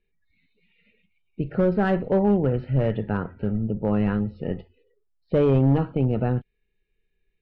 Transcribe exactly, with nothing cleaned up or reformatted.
"Because I've always heard about them," the boy answered, saying nothing about